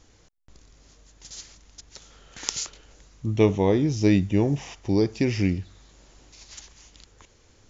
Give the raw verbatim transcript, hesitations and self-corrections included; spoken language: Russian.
давай зайдем в платежи